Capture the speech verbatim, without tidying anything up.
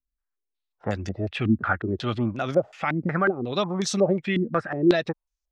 Ja, die Zurückhaltung jetzt überwinden. Aber wir fangen gleich mal an, oder? Wo willst du noch irgendwie was einleiten?